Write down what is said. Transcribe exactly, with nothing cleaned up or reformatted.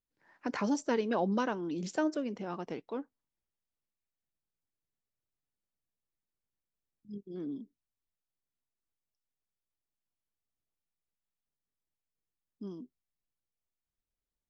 한 다섯 살이면 엄마랑 일상적인 대화가 될걸? 음, 음, 음.